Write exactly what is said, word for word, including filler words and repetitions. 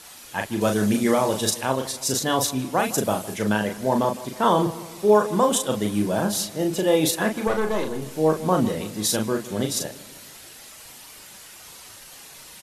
AccuWeather meteorologist Alex Sosnowski writes about the dramatic warm-up to come for most of the U S in today's AccuWeather Daily for Monday, December twenty-sixth.